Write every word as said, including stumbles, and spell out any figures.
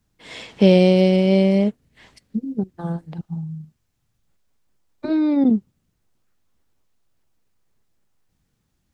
へえ、そうなんだ。うん。